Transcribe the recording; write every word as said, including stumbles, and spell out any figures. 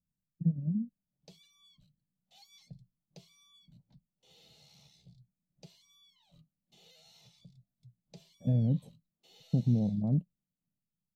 Mhm. Evet, çok normal.